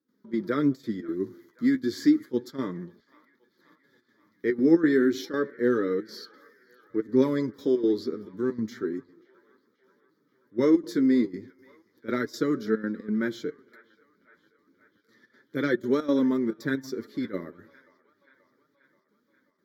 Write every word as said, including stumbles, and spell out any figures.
be done to you, you deceitful tongue. A warrior's sharp arrows with glowing poles of the broom tree. Woe to me that I sojourn in Meshech, that I dwell among the tents of Kedar.